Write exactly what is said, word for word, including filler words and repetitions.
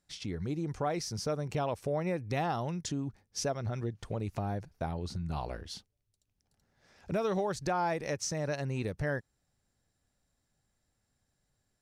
year. Median price in Southern California down to seven hundred twenty-five thousand dollars. Another horse died at Santa Anita. Parent